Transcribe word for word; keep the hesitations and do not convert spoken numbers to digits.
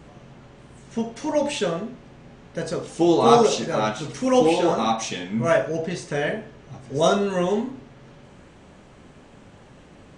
full, full option. That's a full, full option. Uh, full, full option. option. Right, 오피스텔. Office. One room.